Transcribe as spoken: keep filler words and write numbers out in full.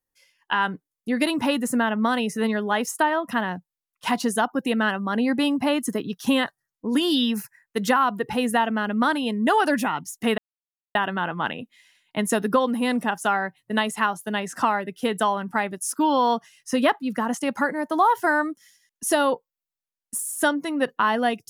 um, you're getting paid this amount of money. So then your lifestyle kind of catches up with the amount of money you're being paid so that you can't leave the job that pays that amount of money, and no other jobs pay that, that amount of money. And so the golden handcuffs are the nice house, the nice car, the kids all in private school. So yep, you've got to stay a partner at the law firm. So something that I like